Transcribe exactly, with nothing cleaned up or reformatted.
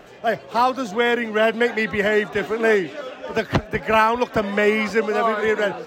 Like, how does wearing red make me behave differently? But the, the ground looked amazing with everybody in red.